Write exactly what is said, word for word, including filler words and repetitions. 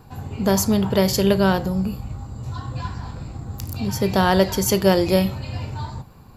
दस minute pressure लगा दूँगी जिससे दाल अच्छे से गल जाए।